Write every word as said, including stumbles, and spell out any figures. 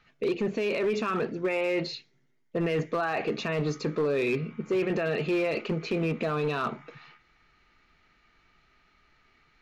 But you can see every time it's red, then there's black, it changes to blue. It's even done it here, it continued going up.